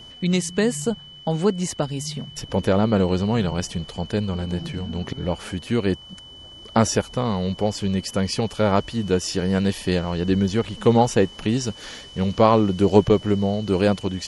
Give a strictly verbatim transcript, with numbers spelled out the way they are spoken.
une espèce en voie de disparition. Ces panthères-là, malheureusement, il en reste une trentaine dans la nature. Donc leur futur est incertain. On pense à une extinction très rapide si rien n'est fait. Alors il y a des mesures qui commencent à être prises et on parle de repeuplement, de réintroduction.